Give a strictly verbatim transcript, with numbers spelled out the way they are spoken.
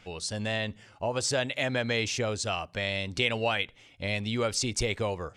And then all of a sudden M M A shows up and Dana White and the U F C take over.